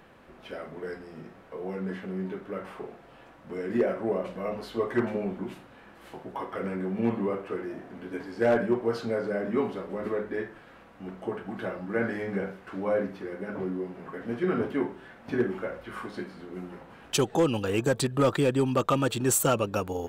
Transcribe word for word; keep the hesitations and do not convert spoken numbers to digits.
Kyagulanyi owa National Unity Platform bwe yali Arua bamusibako emmundu okukakana ng'emmundu actually ndagati zaaliyo kuba singa zaaliyo omusango gwandibadde mu kkooti gutambula naye nga tuwaali kiraga nti waliwo omuntu kati nakino nakyo kirabika kifuuse kizibu nnyo. Kyokka ono nga yeegatiddwako yali omubaka Makindye Ssaabagabo